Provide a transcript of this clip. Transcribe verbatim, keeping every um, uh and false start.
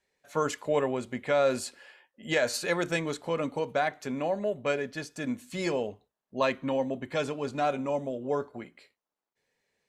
First quarter was because, yes, everything was quote unquote back to normal, but it just didn't feel like normal because it was not a normal work week.